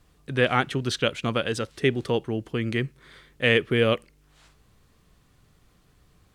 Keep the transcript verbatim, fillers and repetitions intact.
the actual description of it is a tabletop role-playing game uh, where